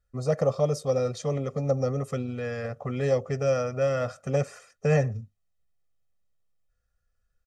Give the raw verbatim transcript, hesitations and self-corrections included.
مذاكرة خالص ولا الشغل اللي كنا بنعمله في الكلية وكده، ده اختلاف تاني.